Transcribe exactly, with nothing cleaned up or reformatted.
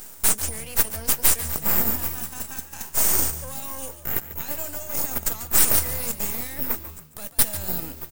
security for those with certain... Well, I don't know if we have job security there, but um,